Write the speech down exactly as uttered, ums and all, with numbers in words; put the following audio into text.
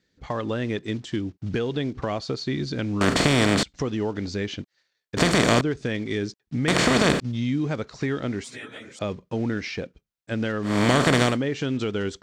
parlaying it into building processes and routines for the organization. I think the other thing is make sure that you have a clear understanding of ownership. And there are marketing automations or there's